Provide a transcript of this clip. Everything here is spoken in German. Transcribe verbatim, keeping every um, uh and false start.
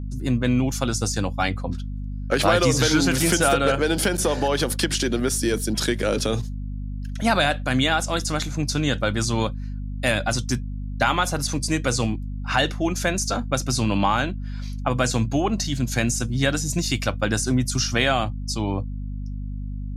wenn ein Notfall ist, dass der noch reinkommt. Ich meine, diese wenn, Schlüsseldienste, Fenster, wenn ein Fenster bei euch auf Kipp steht, dann wisst ihr jetzt den Trick, Alter. Ja, aber hat, bei mir hat es auch nicht zum Beispiel funktioniert, weil wir so, äh, also die, damals hat es funktioniert bei so einem halbhohen Fenster, was bei so einem normalen, aber bei so einem bodentiefen Fenster, wie hier hat das jetzt nicht geklappt, weil das irgendwie zu schwer so